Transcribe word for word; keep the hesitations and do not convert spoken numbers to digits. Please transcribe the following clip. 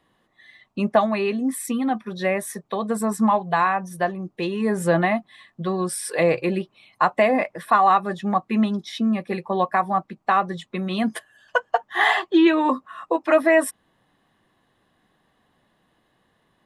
Então ele ensina para o Jesse todas as maldades da limpeza, né? Dos, é, ele até falava de uma pimentinha, que ele colocava uma pitada de pimenta, e o, o professor